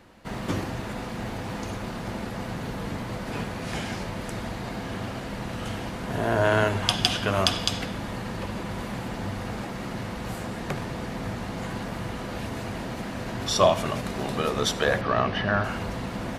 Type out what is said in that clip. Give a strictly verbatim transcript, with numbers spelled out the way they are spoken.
And I'm just gonna soften up a little bit of this background here.